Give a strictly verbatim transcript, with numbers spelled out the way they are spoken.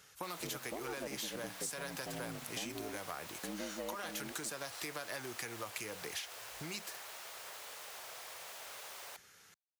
Van, aki csak egy ölelésre, szeretetre és időre vágyik. Karácsony közelettével előkerül a kérdés. Mit